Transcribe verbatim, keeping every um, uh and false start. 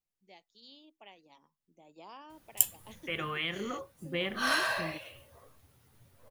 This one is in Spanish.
de aquí para allá, de allá para acá. Pero verlo, verlo...